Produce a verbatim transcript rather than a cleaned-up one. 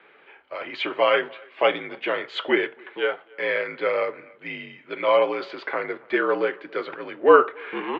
Uh, he survived fighting the giant squid. Yeah. And um, the the Nautilus is kind of derelict. It doesn't really work. Mm-hmm.